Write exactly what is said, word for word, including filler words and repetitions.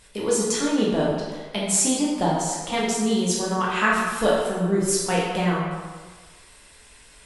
It was a tiny boat, and seated thus, Kemp's knees were not half a foot from Ruth's white gown.